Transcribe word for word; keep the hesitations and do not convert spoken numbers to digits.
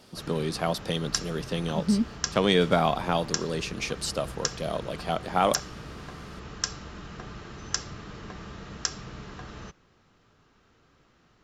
responsibilities, house payments, and everything else. Mm-hmm. Tell me about how the relationship stuff worked out. Like how how.